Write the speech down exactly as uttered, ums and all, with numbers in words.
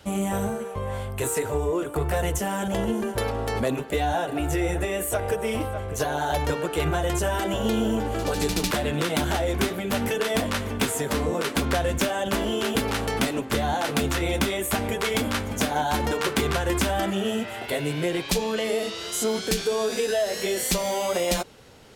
ਕਿਸੇ ਹੋਰ ਕੋ ਕਰ ਜਾਣੀ ਮੈਨੂੰ ਪਿਆਰ ਨਹੀਂ ਜੇ ਦੇ ਸਕਦੀ ਜਾ ਡੁੱਬ ਕੇ ਮਰ ਜਾਣੀ ਉਹ ਜੇ ਤੂੰ ਕਰਨੇ ਹਾਏ ਬੇਬੀ ਨਖਰੇ ਕਿਸੇ ਹੋਰ ਕੋ ਕਰ ਜਾਣੀ ਮੈਨੂੰ ਪਿਆਰ ਨਹੀਂ ਜੇ ਦੇ ਸਕਦੀ ਜਾ ਡੁੱਬ ਕੇ ਮਰ ਜਾਣੀ ਕਹਿੰਦੀ ਮੇਰੇ ਕੋਲੇ ਸੂਟ ਦੋ ਹੀ ਰਹਿ ਗਏ ਸੋਹਣਿਆ